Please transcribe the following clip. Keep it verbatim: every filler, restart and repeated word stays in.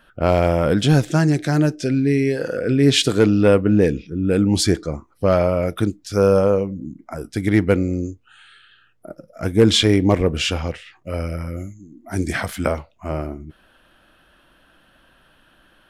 آه الجهة الثانية كانت اللي اللي يشتغل بالليل الموسيقى، فكنت آه تقريبا أقل شيء مرة بالشهر آه عندي حفلة. آه